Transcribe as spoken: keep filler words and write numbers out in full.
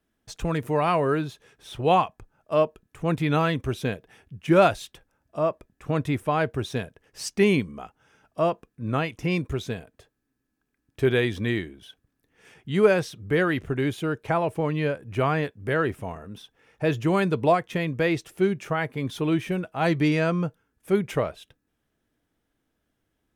twenty-four hours, swap up twenty-nine percent, just up twenty-five percent, steam up nineteen percent. Today's news. U S berry producer California Giant Berry Farms has joined the blockchain-based food tracking solution I B M Food Trust.